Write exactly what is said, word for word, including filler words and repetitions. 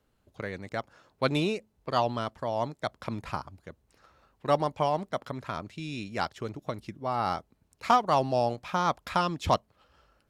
ยูเครนนะครับวันนี้เรามาพร้อมกับคำถามครับเรามาพร้อมกับคำถามที่อยากชวนทุกคนคิดว่าถ้าเรามองภาพข้ามช็อต